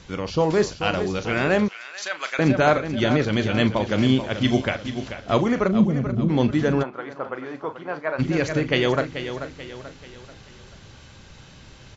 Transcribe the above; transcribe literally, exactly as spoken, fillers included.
Hidrosolves, ara ho desgranarem, anem tard i a més a més anem pel camí equivocat. Avui li pregunto a Montilla en una entrevista al periòdico quines garanties té que hi haurà...